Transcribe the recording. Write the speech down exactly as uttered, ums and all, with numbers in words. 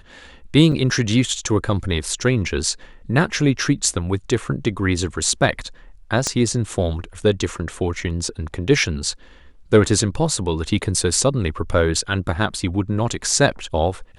Being introduced to a company of strangers naturally treats them with different degrees of respect, as he is informed of their different fortunes and conditions, though it is impossible that he can so suddenly propose and perhaps he would not accept of